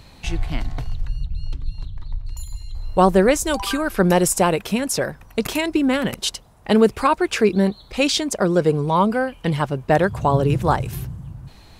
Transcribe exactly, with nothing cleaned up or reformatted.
you can. While there is no cure for metastatic cancer, it can be managed. And with proper treatment, patients are living longer and have a better quality of life.